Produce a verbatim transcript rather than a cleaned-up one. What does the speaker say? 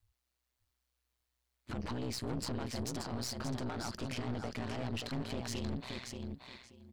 Vom Pollys Wohnzimmerfenster aus konnte man auch die kleine Bäckerei am Strandweg sehen.